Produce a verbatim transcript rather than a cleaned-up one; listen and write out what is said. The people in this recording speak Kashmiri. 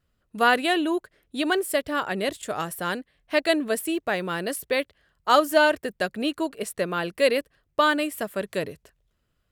واریاہ لوٗکھ یِمن سٮ۪ٹھاہ اَنٮ۪ر چھُ آسان ہٮ۪کن ؤسیع پیمانس پٮ۪ٹھ اوزار تہٕ تکنیٖکُک استعمال کٔرتھ پانے سفر کٔرتھ ۔